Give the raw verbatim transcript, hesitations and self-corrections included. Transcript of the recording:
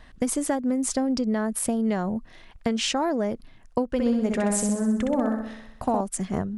Missus Edmonstone did not say no, and Charlotte, opening the dressing room door, called to him.